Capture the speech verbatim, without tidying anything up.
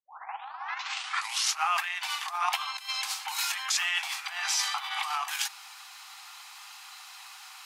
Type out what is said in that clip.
Solving problems or fixing your mess. I'm proud there's